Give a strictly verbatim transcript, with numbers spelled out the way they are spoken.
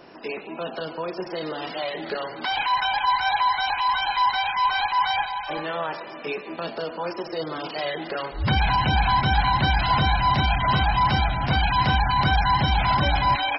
But the voices in my head don't. You know I speak, but the voices in my head don't.